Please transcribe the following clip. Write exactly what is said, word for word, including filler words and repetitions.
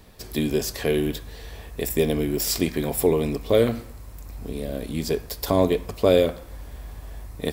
To do this code, if the enemy was sleeping or following the player, we uh, use it to target the player. If